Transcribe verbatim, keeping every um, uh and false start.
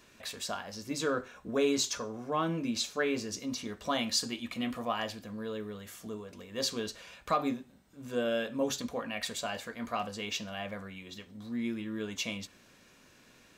exercises. These are ways to run these phrases into your playing so that you can improvise with them really, really fluidly. This was probably the most important exercise for improvisation that I've ever used. It really, really changed.